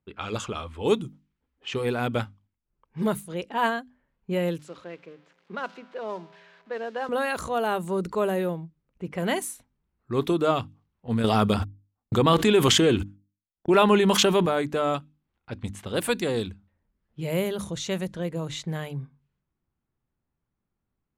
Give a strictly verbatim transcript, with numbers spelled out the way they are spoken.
מפריעה לך לעבוד? שואל אבא. מפריעה? יעל צוחקת. מה פתאום? בן אדם לא יכול לעבוד כל היום. תיכנס? לא תודה, אומר אבא. גמרתי לבשל. כולם עולים עכשיו הביתה. את מצטרפת, יעל? יעל חושבת רגע או שניים.